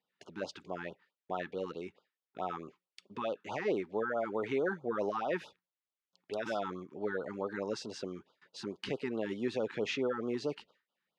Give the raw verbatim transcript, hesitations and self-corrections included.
to the best of my my ability. Um, but hey, we're uh, we're here, we're alive. Yes. Um, we're and we're gonna listen to some some kicking uh, Yuzo Koshiro music.